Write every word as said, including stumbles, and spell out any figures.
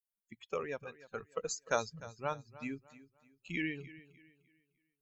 Victoria met her first cousin, Grand Duke Kirill.